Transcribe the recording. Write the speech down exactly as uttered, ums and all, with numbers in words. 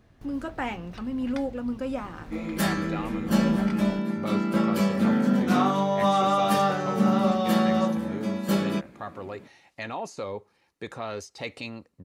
มึงก็แต่งทำให้มีลูกแล้วมึงก็หย่าproperly and also because taking